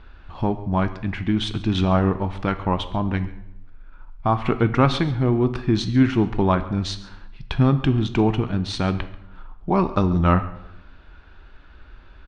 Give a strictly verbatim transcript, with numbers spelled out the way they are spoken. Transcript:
Hope might introduce a desire of their corresponding. After addressing her with his usual politeness, he turned to his daughter and said, "Well, Elinor,